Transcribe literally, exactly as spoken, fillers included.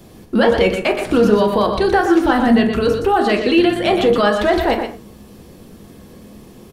Vertex exclusive offer two thousand five hundred crores project leaders entry cost twenty-five.